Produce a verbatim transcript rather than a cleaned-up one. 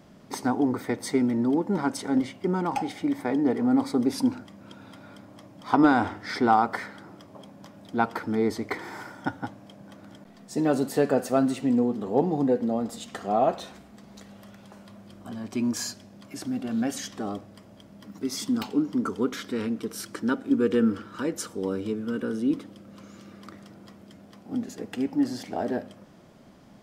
Jetzt nach ungefähr zehn Minuten hat sich eigentlich immer noch nicht viel verändert. Immer noch so ein bisschen Hammerschlag, lackmäßig. Sind also circa zwanzig Minuten rum, hundertneunzig Grad. Allerdings ist mir der Messstab ein bisschen nach unten gerutscht. Der hängt jetzt knapp über dem Heizrohr hier, wie man da sieht. Und das Ergebnis ist leider